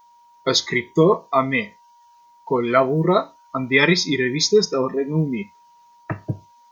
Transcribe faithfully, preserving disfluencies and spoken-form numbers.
Escriptor amè, col·labora amb diaris i revistes del Regne Unit.